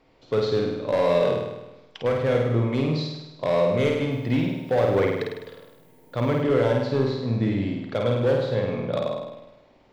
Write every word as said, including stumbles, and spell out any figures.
special. Uh, what you have to do means uh, mate in three for white. Comment your answers in the comment box and uh,